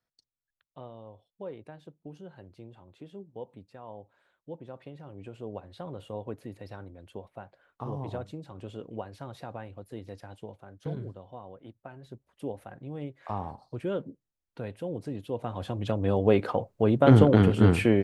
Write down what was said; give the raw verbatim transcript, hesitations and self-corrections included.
呃，会，但是不是很经常。其实我比较，我比较偏向于就是晚上的时候会自己在家里面做饭。我比较哦，经常就是晚上下班以后自己在家做饭。中午嗯，的话，我一般是不做饭，因为啊，我觉得对中午自己做饭好像比较没有胃口。我一般嗯中午就嗯嗯，是去。